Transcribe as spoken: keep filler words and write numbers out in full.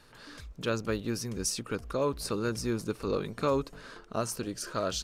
just by using the secret code. So let's use the following code: asterisk hash